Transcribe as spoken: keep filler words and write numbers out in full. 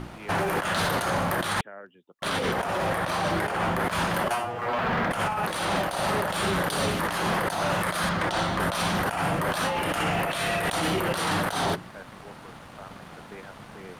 the charges the they have to pay